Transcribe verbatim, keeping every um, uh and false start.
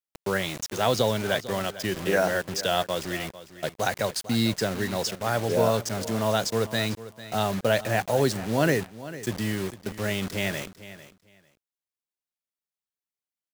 brains, because I was all into that growing up too, the Native yeah. American stuff. I was reading like Black Elk Speaks, and I was reading all the survival yeah. books, and I was doing all that sort of thing. Um, but I, and I always wanted to do the brain tanning.